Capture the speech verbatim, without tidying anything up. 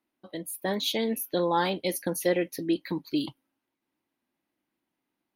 of instantiations, the line is considered to be complete.